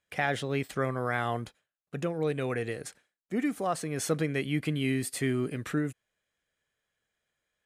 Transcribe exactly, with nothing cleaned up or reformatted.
casually thrown around, but don't really know what it is. Voodoo flossing is something that you can use to improve